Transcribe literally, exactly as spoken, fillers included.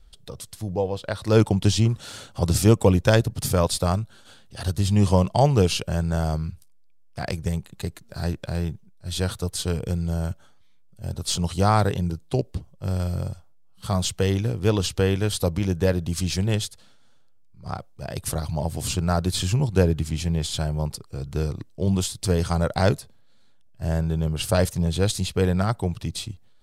Dat het voetbal was echt leuk om te zien. Hadden veel kwaliteit op het veld staan. Ja, dat is nu gewoon anders. En um, ja, ik denk, kijk, hij, hij, hij zegt dat ze, een, uh, uh, dat ze nog jaren in de top uh, gaan spelen, willen spelen. Stabiele derde divisionist. Maar ja, ik vraag me af of ze na dit seizoen nog derde divisionist zijn. Want uh, de onderste twee gaan eruit. En de nummers vijftien en zestien spelen na competitie.